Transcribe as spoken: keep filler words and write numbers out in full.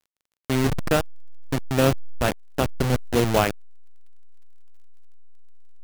Toyota is loved by customers worldwide.